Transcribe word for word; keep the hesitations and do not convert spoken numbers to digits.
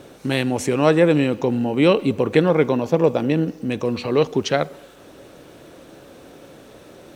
Me emocionó ayer y me conmovió, y por qué no reconocerlo, también me consoló escuchar